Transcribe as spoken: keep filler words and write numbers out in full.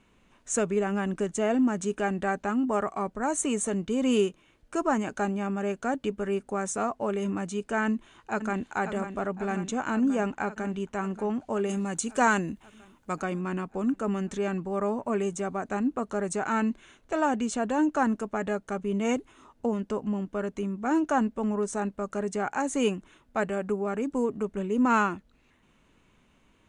Sebilangan kecil majikan datang beroperasi sendiri. Kebanyakannya mereka diberi kuasa oleh majikan, akan ada perbelanjaan yang akan ditanggung oleh majikan. Bagaimanapun, Kementerian Buruh oleh Jabatan Pekerjaan telah dicadangkan kepada Kabinet untuk mempertimbangkan pengurusan pekerja asing pada dua ribu dua puluh lima.